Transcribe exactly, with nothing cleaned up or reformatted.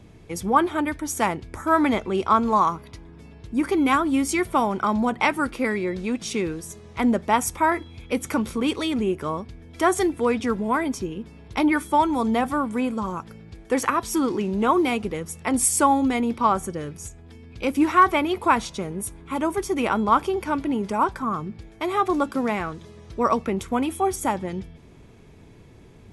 is one hundred percent permanently unlocked. You can now use your phone on whatever carrier you choose, and the best part, it's completely legal, doesn't void your warranty, and your phone will never relock. There's absolutely no negatives and so many positives. If you have any questions, head over to the unlocking company dot com and have a look around. We're open twenty-four seven.